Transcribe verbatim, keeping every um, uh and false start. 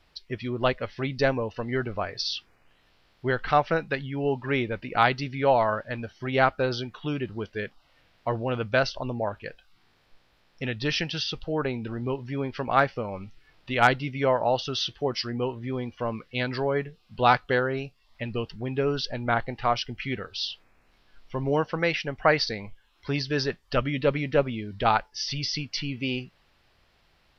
if you would like a free demo from your device. We are confident that you will agree that the I D V R and the free app that is included with it are one of the best on the market. In addition to supporting the remote viewing from iPhone, the I D V R also supports remote viewing from Android, BlackBerry, and both Windows and Macintosh computers. For more information and pricing, please visit w w w dot c c t v